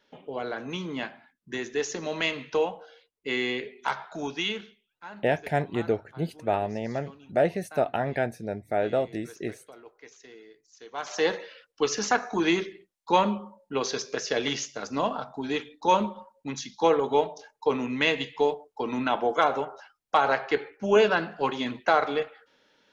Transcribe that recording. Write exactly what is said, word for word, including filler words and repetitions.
o a la niña desde ese momento eh, acudir. Er kann jedoch nicht wahrnehmen, welches der angrenzenden Felder dies ist. Pues es acudir con los especialistas, ¿no? Acudir con un psicólogo, con un médico, con un abogado, para que puedan orientarle